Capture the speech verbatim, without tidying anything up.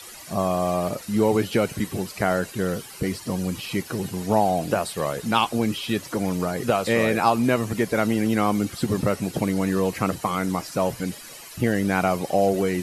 uh, you always judge people's character based on when shit goes wrong. That's right. Not when shit's going right. That's and right. And I'll never forget that. I mean, you know, I'm a super impressionable twenty-one-year-old trying to find myself, and hearing that, I've always